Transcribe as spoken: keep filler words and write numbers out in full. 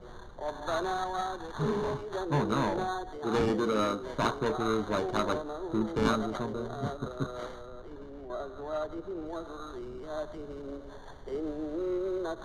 Oh no. Do they do the stockbrokers like have like food stands or something?